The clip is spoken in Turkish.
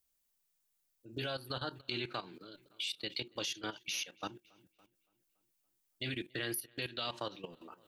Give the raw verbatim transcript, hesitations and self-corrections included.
Biraz daha delikanlı, işte tek başına iş yapan, ne bileyim prensipleri daha fazla olan.